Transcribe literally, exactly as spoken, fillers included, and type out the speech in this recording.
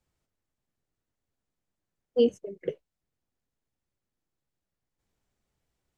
Sí, siempre.